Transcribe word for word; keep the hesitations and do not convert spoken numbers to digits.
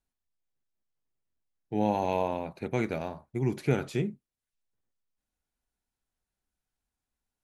와, 대박이다. 이걸 어떻게 알았지?